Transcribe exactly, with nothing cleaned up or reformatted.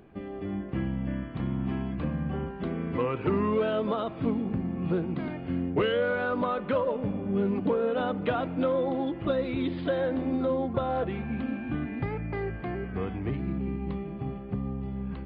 But who am I fooling? Where am I going when I've got no place and nobody?